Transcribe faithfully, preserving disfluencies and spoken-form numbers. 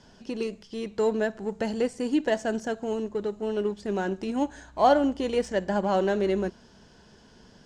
के लिए की तो मैं पू पहले से ही प्रशंसक हूँ, उनको तो पूर्ण रूप से मानती हूँ और उनके लिए श्रद्धा भावना मेरे मन